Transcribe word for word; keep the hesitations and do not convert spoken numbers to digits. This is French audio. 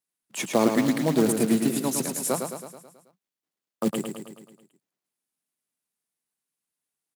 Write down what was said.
Tu parles uniquement de la stabilité financière, c'est ça? Ok.